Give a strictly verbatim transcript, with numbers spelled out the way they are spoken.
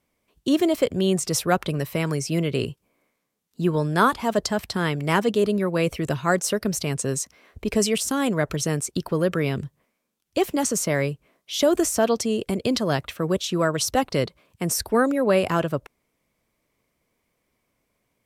even if it means disrupting the family's unity. You will not have a tough time navigating your way through the hard circumstances because your sign represents equilibrium. If necessary, show the subtlety and intellect for which you are respected and squirm your way out of a